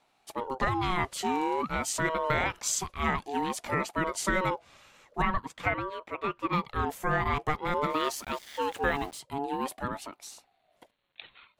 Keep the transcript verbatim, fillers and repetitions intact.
We've done now to uh, Simon Max, uh, U S correspondent Simon. While it was coming, you predicted it on Friday, but nonetheless a huge moment in U S politics.